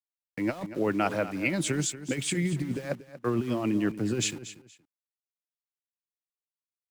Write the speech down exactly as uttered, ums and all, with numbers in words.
up or not have the answers, make sure you do that early on in your position.